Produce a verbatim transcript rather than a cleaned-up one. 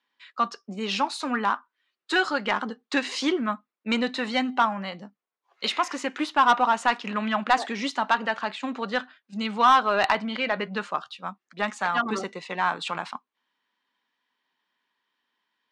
Quand des gens sont là, te regardent, te filment, mais ne te viennent pas en aide. Et je pense que c'est plus par rapport à ça qu'ils l'ont mis en place ouais. que juste un parc d'attractions pour dire « venez voir, euh, admirer la bête de foire », tu vois. Bien que ça a un peu cet effet-là euh, sur la fin.